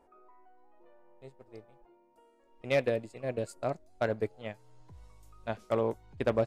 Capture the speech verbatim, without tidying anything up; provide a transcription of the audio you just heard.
Ini seperti ini. Ini ada di sini ada start, ada backnya. Nah, kalau kita bahas